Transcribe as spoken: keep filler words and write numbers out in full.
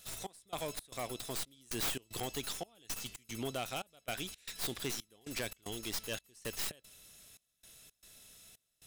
France-Maroc sera retransmise sur grand écran à l'Institut du monde arabe à Paris. Son président, Jack Lang, espère que cette fête